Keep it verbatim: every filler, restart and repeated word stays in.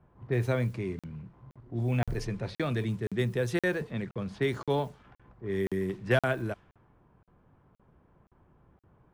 Ustedes saben que um, hubo una presentación del intendente ayer en el Consejo, eh, ya la